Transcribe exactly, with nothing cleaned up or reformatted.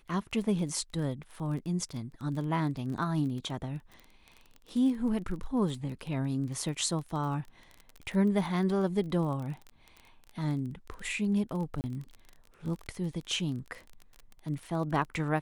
After they had stood for an instant on the landing eyeing each other, he who had proposed their carrying the search so far turned the handle of the door and, pushing it open, looked through the chink and fell back directly